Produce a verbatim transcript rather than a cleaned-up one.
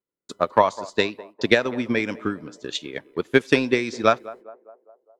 across the state. Together, we've made improvements this year. With fifteen days left